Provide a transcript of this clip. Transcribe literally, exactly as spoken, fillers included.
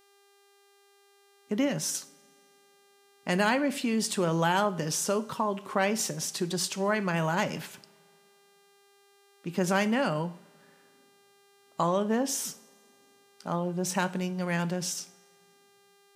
It is. And I refuse to allow this so-called crisis to destroy my life. Because I know all of this, all of this happening around us,